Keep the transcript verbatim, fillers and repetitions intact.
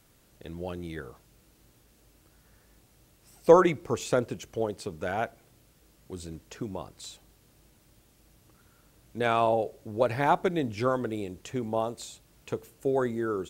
in one year. thirty percentage points of that was in two months. Now, what happened in Germany in two months took four years